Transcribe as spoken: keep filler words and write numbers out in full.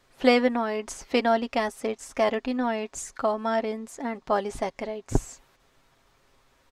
flavonoids, phenolic acids, carotenoids, coumarins, and polysaccharides.